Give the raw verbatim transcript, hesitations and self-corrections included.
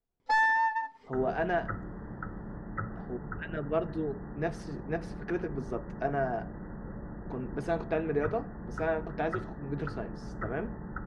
هو انا هو انا برضو نفس نفس فكرتك بالظبط. انا كنت بس انا كنت علمي رياضه، بس انا كنت عايز ادخل كمبيوتر ساينس، تمام.